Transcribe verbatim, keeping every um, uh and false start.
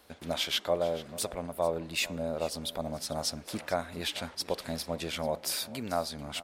w naszej szkole. Zaplanowaliśmy razem z panem mecenasem kilka jeszcze spotkań z młodzieżą od gimnazjum aż